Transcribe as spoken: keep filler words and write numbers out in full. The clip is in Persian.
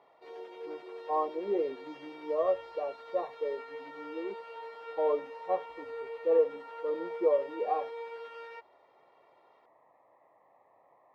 رودخانه لیبینیاس در شهر ویلنیوس پایتخت کشور لیتوانی جاری است.